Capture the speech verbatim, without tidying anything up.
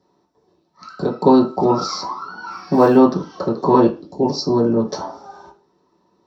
какой курс валют какой курс валют